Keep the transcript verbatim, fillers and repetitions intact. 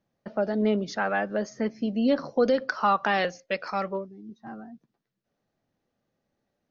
استفاده نمی شود و سفیدی خود کاغذ به کار برده می شود.